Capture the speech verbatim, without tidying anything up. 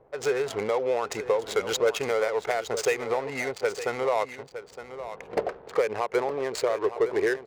as is with no warranty, folks. So just let you know that we're passing the statements on to you instead of sending it to auction. Let's go ahead and hop in on the inside real quickly here.